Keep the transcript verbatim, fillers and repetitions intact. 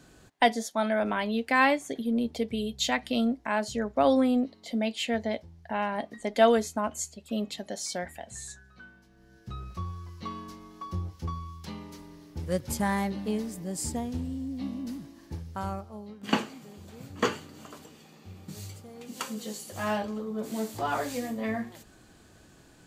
I just want to remind you guys that you need to be checking as you're rolling to make sure that uh, the dough is not sticking to the surface. The time is the same. Our old and just add a little bit more flour here and there.